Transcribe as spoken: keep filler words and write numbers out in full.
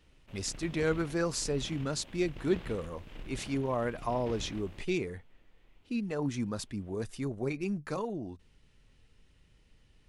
Mister d'Urberville says you must be a good girl, if you are at all as you appear. He knows you must be worth your weight in gold.